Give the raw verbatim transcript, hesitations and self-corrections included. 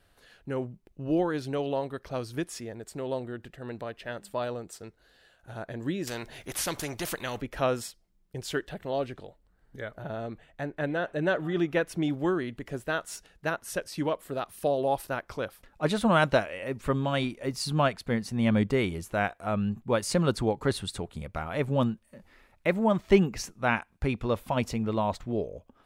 No, war is no longer Clausewitzian. It's no longer determined by chance, violence, and uh, and reason. It's something different now because insert technological. Yeah. Um. And, and that and that really gets me worried, because that's that sets you up for that fall off that cliff. I just want to add that from my this is my experience in the M O D is that um well it's similar to what Chris was talking about. Everyone everyone thinks that people are fighting the last war.